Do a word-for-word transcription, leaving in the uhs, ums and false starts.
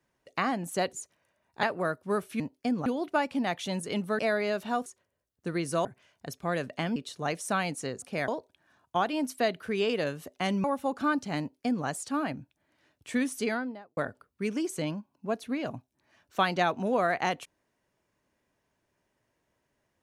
and sets at work were fueled by connections in the area of health. The result, as part of M H Life Sciences Care, audience-fed creative and powerful content in less time. Truth Serum Network, releasing what's real. Find out more at